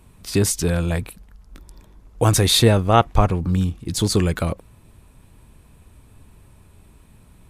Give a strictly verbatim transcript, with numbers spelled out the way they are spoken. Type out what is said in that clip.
just uh, like once I share that part of me, it's also like a